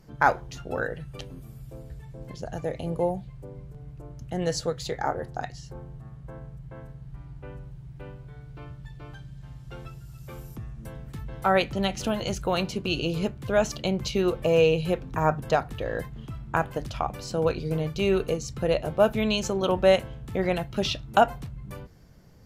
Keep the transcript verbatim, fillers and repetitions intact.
outward. There's the other angle. And this works your outer thighs. All right, the next one is going to be a hip thrust into a hip abductor at the top. So what you're gonna do is put it above your knees a little bit. You're gonna push up